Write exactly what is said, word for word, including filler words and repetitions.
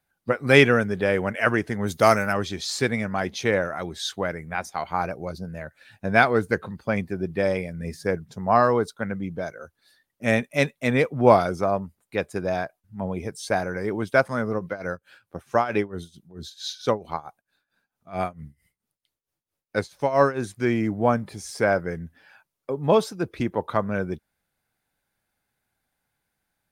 But later in the day, when everything was done and I was just sitting in my chair, I was sweating. That's how hot it was in there. And that was the complaint of the day. And they said, tomorrow it's going to be better. And and and it was. I'll get to that when we hit Saturday. It was definitely a little better. But Friday was, was so hot. Um, as far as the one to seven, most of the people coming to the